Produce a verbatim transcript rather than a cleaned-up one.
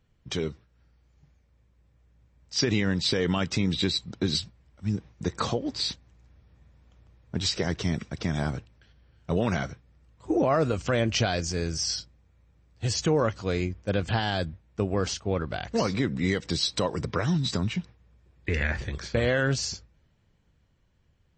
to sit here and say my team's just is. I mean, the Colts. I just I can't I can't have it. I won't have it. Who are the franchises historically that have had the worst quarterbacks? Well, you you have to start with the Browns, don't you? Yeah, I think so. Bears.